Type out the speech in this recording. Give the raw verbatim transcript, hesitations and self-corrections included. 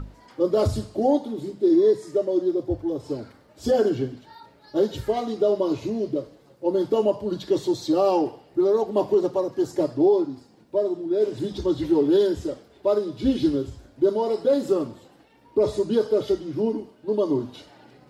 andasse contra os interesses da maioria da população. Sério, gente. A gente fala em dar uma ajuda, aumentar uma política social, melhorar alguma coisa para pescadores, para mulheres vítimas de violência, para indígenas, demora dez anos para subir a taxa de juros numa noite.